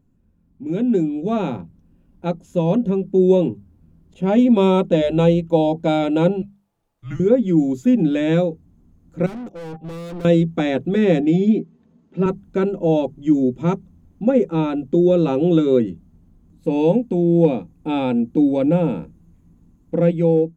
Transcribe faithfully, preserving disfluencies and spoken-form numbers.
เหมือนหนึ่งว่าอักษรทั้งปวงใช้มาแต่ในกอกานั้นเหลืออยู่สิ้นแล้วครั้นออกมาในแปดแม่นี้ผลัดกันออกอยู่พักไม่อ่านตัวหลังเลยสองตัวอ่านตัวหน้าประโยค